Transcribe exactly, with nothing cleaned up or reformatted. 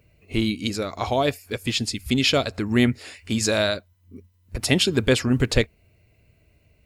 He is a, a high efficiency finisher at the rim. He's a, potentially the best rim protector